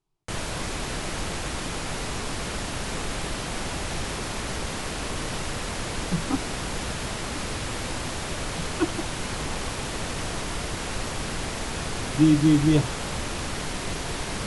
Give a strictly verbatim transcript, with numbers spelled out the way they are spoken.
जी जी जी